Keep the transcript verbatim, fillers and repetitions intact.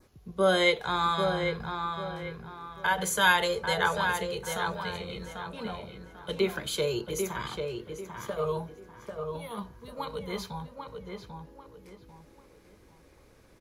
But um, but, um I decided that I, I wanted to get something, something, you know, a different shade this different time. Shade this time. So, so yeah, we went with this one. We went with this one.